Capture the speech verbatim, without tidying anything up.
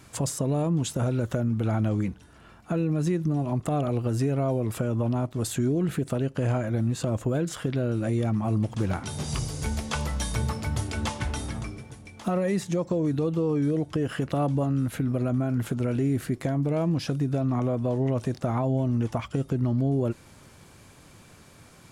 مفصلة مستهلة بالعناوين: المزيد من الأمطار الغزيرة والفيضانات والسيول في طريقها إلى نيو ساوث ويلز خلال الأيام المقبلة. الرئيس جوكو ويدودو يلقي خطابا في البرلمان الفيدرالي في كامبرا مشددا على ضرورة التعاون لتحقيق النمو